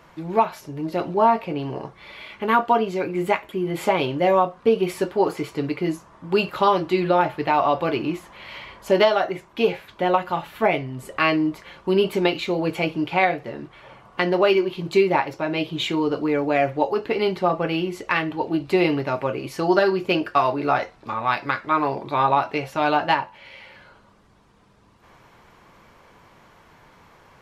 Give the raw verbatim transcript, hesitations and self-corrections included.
rust and things don't work anymore. And our bodies are exactly the same. They're our biggest support system because we can't do life without our bodies. So they're like this gift, they're like our friends, and we need to make sure we're taking care of them. And the way that we can do that is by making sure that we're aware of what we're putting into our bodies and what we're doing with our bodies. So although we think, oh, we like, I like McDonald's, I like this, I like that,